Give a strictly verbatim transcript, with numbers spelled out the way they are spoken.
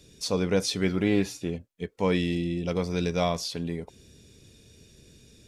sono dei prezzi per i turisti e poi la cosa delle tasse lì.